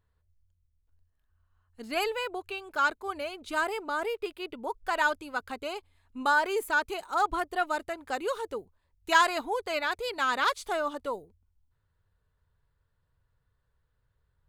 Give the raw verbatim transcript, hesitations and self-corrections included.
Railway booking કારકુને જ્યારે મારી ticket book કરાવતી વખતે મારી સાથે અભદ્ર વર્તન કર્યું હતું ત્યારે હું તેનાથી નારાજ થયો હતો.